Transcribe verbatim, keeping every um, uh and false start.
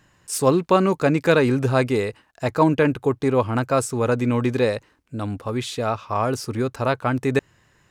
ಸ್ವಲ್ಪನೂ ಕನಿಕರ ಇಲ್ದ್ಹಾಗೆ ಅಕೌಂಟಂಟ್ ಕೊಟ್ಟಿರೋ ಹಣಕಾಸು ವರದಿ ನೋಡಿದ್ರೆ ನಮ್ ಭವಿಷ್ಯ ಹಾಳ್ ಸುರಿಯೋ ಥರ ಕಾಣ್ತಿದೆ.